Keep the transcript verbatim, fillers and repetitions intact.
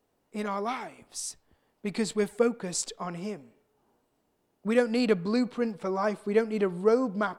in our lives because we're focused on Him. We don't need a blueprint for life. We don't need a roadmap